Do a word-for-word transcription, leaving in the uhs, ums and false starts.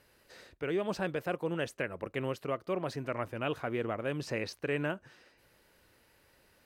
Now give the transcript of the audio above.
Pero hoy vamos a empezar con un estreno, porque nuestro actor más internacional, Javier Bardem, se estrena